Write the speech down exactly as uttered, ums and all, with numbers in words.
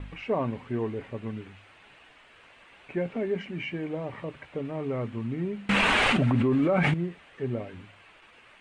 עכשיו אנוכי הולך, אדוני. כי עתה יש לי שאלה אחת קטנה לאדוני, וגדולה היא אליי.